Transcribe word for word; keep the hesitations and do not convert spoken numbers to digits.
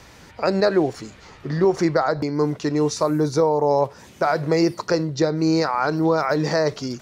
عندنا لوفي، اللوفي بعد ممكن يوصل لزورو بعد ما يتقن جميع أنواع الهاكي.